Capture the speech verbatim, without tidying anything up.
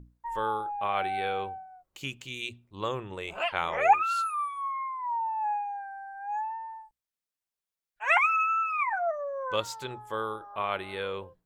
Fur Audio, Kiki Lonely Howls. Bustin' Fur Audio,